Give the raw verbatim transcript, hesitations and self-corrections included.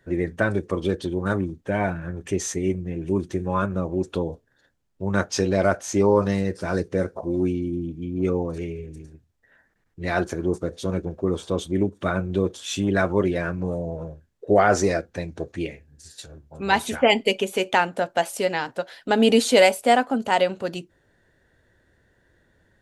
diventando il progetto di una vita, anche se nell'ultimo anno ha avuto un'accelerazione tale per cui io e le altre due persone con cui lo sto sviluppando ci lavoriamo quasi a tempo pieno, diciamo, Ma si diciamo. sente che sei tanto appassionato, ma mi riusciresti a raccontare un po' di